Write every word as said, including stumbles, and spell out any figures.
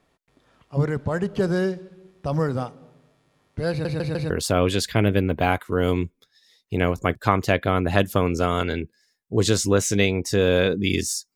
அவர் படித்தது தமிழ் தான். So I was just kind of in the back room, you know, with my Comtech on, the headphones on, and was just listening to these